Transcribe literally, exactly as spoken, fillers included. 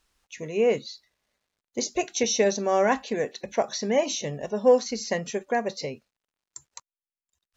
Actually is. This picture shows a more accurate approximation of a horse's centre of gravity.